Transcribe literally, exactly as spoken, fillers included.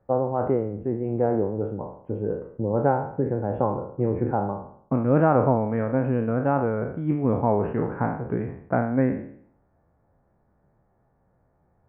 大动画电影最近应该有那个什么，就是哪吒之前才上的，你有去看吗？哦，哪吒的话我没有，但是哪吒的第一部的话我是有看的，对，但那